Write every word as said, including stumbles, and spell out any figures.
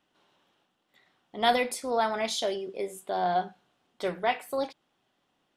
Another tool I want to show you is the direct selection.